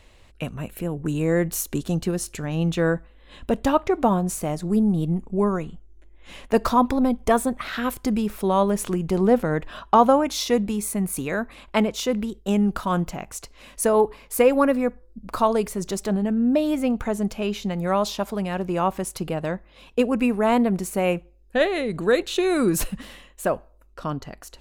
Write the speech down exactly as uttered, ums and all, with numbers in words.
It might feel weird speaking to a stranger, but Doctor Bond says we needn't worry. The compliment doesn't have to be flawlessly delivered, although it should be sincere and it should be in context. So say one of your colleagues has just done an amazing presentation and you're all shuffling out of the office together. It would be random to say, "Hey, great shoes." So context.